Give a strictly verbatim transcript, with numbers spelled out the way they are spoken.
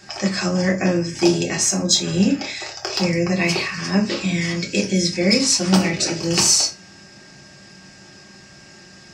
the color of the S L G here that I have, and it is very similar to this